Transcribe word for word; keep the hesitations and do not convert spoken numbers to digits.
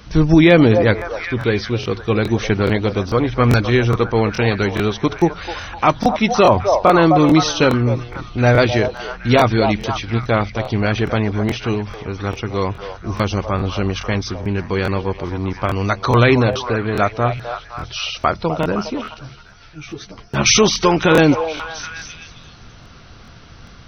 Próbujemy, jak tutaj słyszę od kolegów, się do niego dodzwonić. Mam nadzieję, że to połączenie dojdzie do skutku. A póki co, z panem burmistrzem na razie ja w roli przeciwnika. W takim razie, panie burmistrzu, dlaczego uważa pan, że mieszkańcy gminy Bojanowo powinni panu na kolejne cztery lata, na czwartą kadencję? Na szóstą. Na szóstą kadencję.